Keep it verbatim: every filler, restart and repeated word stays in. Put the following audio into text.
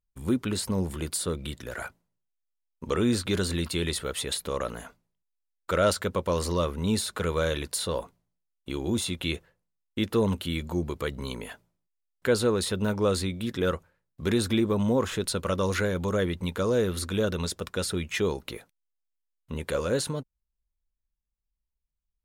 выплеснул в лицо Гитлера. Брызги разлетелись во все стороны. Краска поползла вниз, скрывая лицо, и усики, и тонкие губы под ними. Казалось, одноглазый Гитлер брезгливо морщится, продолжая буравить Николая взглядом из-под косой челки. Николай смотрел